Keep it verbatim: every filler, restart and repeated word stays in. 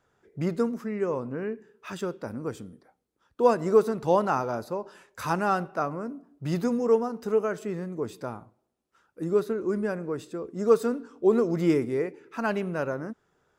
믿음 훈련을 하셨다는 것입니다. 또한 이것은 더 나아가서 가나안 땅은 믿음으로만 들어갈 수 있는 것이다. 이것을 의미하는 것이죠. 이것은 오늘 우리에게 하나님 나라는